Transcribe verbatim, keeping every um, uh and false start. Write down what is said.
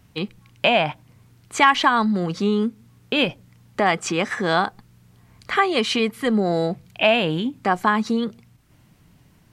，e 加上母音 i 的结合，它也是字母 a 的发音。